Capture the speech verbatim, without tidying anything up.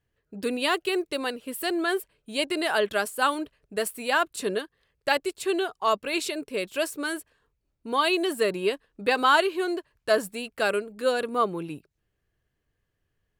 دُنیا کٮ۪ن تِمن حِصن منٛز ییٚتہِ نہٕ الٹرٛاساونٛڈ دٔستیاب چھُنہٕ، تتہِ چھُنہٕ آپریشن تھیٹرس منٛز معٲینہٕ ذٔریعہٕ بٮ۪مارِ ہُنٛد تصدیٖق کرُن غٲر معموٗلی۔